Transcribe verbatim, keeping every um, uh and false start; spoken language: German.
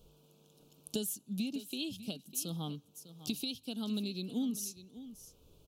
dass wir die Fähigkeit dazu haben. Die Fähigkeit haben wir nicht in uns.